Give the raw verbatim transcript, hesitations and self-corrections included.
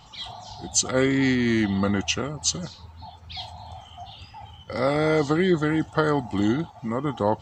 It's a miniature, it's a uh, very very pale blue, not a dark